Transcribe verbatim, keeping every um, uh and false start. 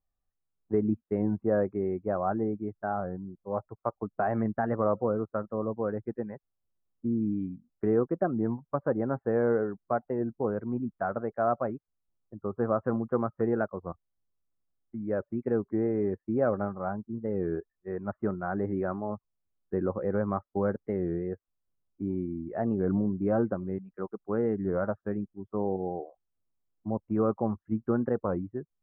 de licencia de que, que avale de que estás en todas tus facultades mentales para poder usar todos los poderes que tenés. Y creo que también pasarían a ser parte del poder militar de cada país. Entonces va a ser mucho más seria la cosa. Y así creo que sí, habrán rankings de, de nacionales, digamos, de los héroes más fuertes y a nivel mundial también. Y creo que puede llegar a ser incluso motivo de conflicto entre países